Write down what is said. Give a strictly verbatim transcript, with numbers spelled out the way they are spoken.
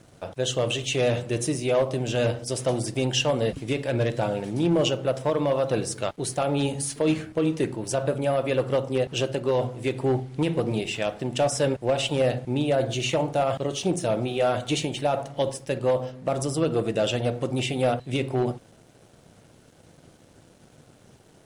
Weszła w życie decyzja o tym, że został zwiększony wiek emerytalny, mimo że Platforma Obywatelska ustami swoich polityków zapewniała wielokrotnie, że tego wieku nie podniesie, a tymczasem właśnie mija dziesiąta rocznica, mija dziesięć lat od tego bardzo złego wydarzenia, podniesienia wieku